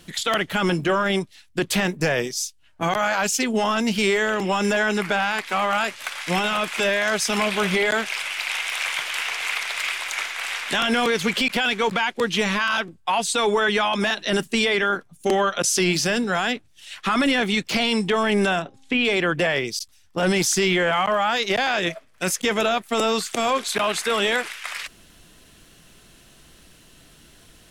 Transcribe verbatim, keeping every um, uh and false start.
started coming during the tent days. All right, I see one here, one there in the back. All right, one up there, some over here. Now, I know as we keep kind of go backwards, you had also where y'all met in a theater for a season, right? How many of you came during the theater days? Let me see here. All right, yeah, let's give it up for those folks. Y'all are still here.